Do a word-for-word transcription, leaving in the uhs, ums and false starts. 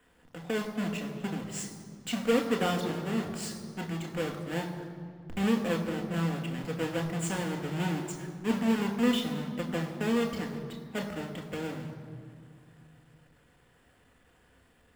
The whole future is. To break with Osmond roots would be to break them. Any open acknowledgement of irreconcilable needs would be an admission that the whole attempt had proved a failure.